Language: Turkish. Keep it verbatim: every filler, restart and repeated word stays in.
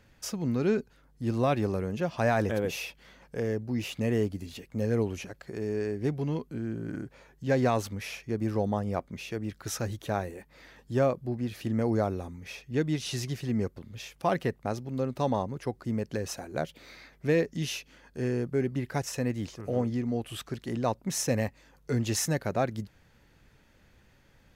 Bunları yıllar yıllar önce hayal etmiş. Evet. E, bu iş nereye gidecek, neler olacak e, ve bunu e, ya yazmış, ya bir roman yapmış, ya bir kısa hikaye, ya bu bir filme uyarlanmış, ya bir çizgi film yapılmış. Fark etmez, bunların tamamı çok kıymetli eserler ve iş e, böyle birkaç sene değil, on, yirmi, otuz, kırk, elli, altmış sene öncesine kadar gidiyor.